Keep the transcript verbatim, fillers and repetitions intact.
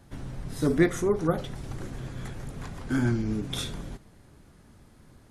So beetroot, right? And